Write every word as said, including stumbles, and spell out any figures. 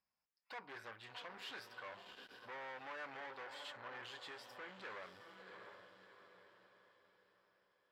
Tobie zawdzięczam wszystko, bo moja młodość, moje życie jest Twoim dziełem.